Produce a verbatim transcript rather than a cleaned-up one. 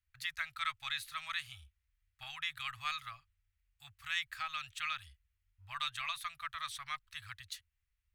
ଆଜି ତାଙ୍କର ପରିଶ୍ରମରେ ହିଁ ପୌଡ଼ି ଗଢ଼ୱାଲର ଉଫ୍ରୈଖାଲ ଅଞ୍ଚଳରେ ବଡ଼ ଜଳ ସଙ୍କଟର ସମାପ୍ତି ଘଟିଛି।